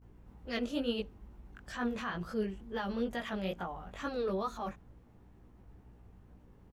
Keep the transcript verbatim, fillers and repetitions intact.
งั้นทีนี้คำถามคือแล้วมึงจะทำไงต่อถ้ามึงรู้ว่าเขา